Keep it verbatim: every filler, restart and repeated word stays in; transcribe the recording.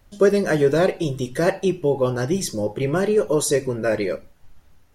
Pueden ayudar indicar hipogonadismo primario o secundario.